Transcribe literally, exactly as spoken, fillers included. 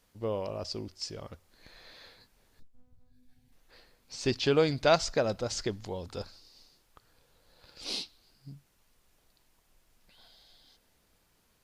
proprio la soluzione. Se ce l'ho in tasca, la tasca è vuota.